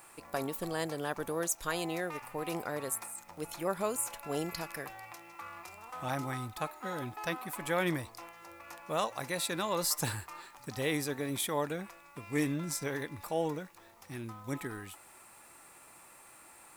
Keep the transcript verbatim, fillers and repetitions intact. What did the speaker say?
By Newfoundland and Labrador's pioneer recording artists, with your host, Wayne Tucker. I'm Wayne Tucker, and thank you for joining me. Well, I guess you noticed the days are getting shorter, the winds are getting colder, and winter's